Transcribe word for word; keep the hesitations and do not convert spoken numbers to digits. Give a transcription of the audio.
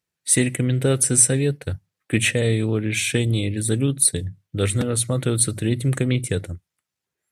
Все рекомендации Совета, включая его решения и резолюции, должны рассматриваться Третьим комитетом.